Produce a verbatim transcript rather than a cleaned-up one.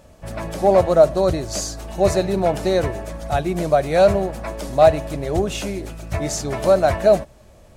Colaboradores Roseli Monteiro, Aline Mariano, Mari Kineuchi e Silvana Campos.